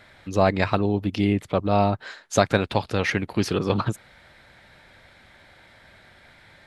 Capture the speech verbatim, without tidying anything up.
und sagen, ja, hallo, wie geht's, bla bla, sag deiner Tochter schöne Grüße oder sowas.